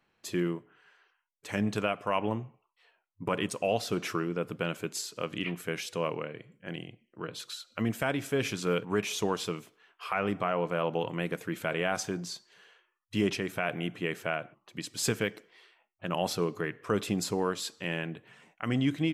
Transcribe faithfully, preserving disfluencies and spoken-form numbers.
to tend to that problem. But it's also true that the benefits of eating fish still outweigh any risks. I mean, fatty fish is a rich source of highly bioavailable omega three fatty acids, D H A fat and E P A fat to be specific, and also a great protein source. And I mean, you can eat